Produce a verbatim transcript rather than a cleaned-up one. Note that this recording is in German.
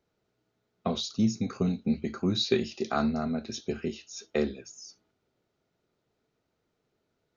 Aus diesen Gründen begrüße ich die Annahme des Berichts Elles.